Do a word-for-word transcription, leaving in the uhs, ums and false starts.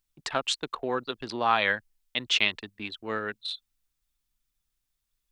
he touched the chords of his lyre and chanted these words.